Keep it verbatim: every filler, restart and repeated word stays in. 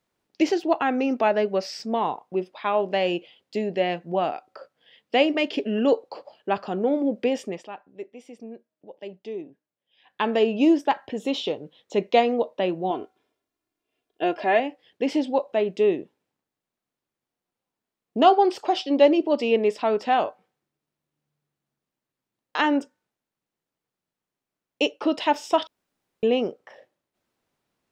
This is what I mean by they were smart with how they do their work. They make it look like a normal business, like this is what they do. And they use that position to gain what they want. Okay? This is what they do. No one's questioned anybody in this hotel. And it could have such a link.